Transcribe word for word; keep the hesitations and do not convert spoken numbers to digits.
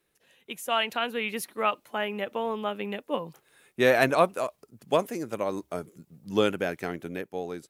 exciting times where you just grew up playing netball and loving netball. Yeah, and I've, uh, one thing that I, I've learned about going to netball is